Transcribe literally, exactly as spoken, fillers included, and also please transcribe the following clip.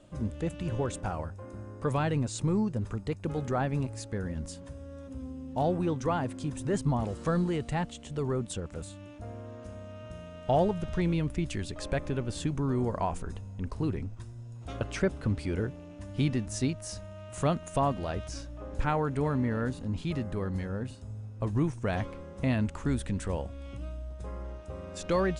fifty horsepower, providing a smooth and predictable driving experience. All-wheel drive keeps this model firmly attached to the road surface. All of the premium features expected of a Subaru are offered, including a trip computer, heated seats, front fog lights, power door mirrors and heated door mirrors, a roof rack, and cruise control. Storage